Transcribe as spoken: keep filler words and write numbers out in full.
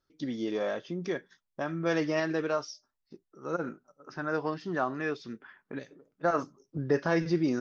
gibi geliyor ya. Çünkü ben böyle genelde biraz zaten senede konuşunca anlıyorsun. Böyle biraz detaycı bir